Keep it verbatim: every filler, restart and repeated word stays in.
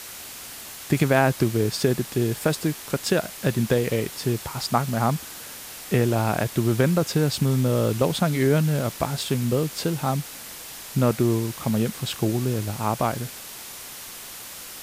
Det kan være, at du vil sætte det første kvarter af din dag af til bare at snakke med ham, eller at du vil vente dig til at smide noget lovsang i ørerne og bare synge med til ham, når du kommer hjem fra skole eller arbejde.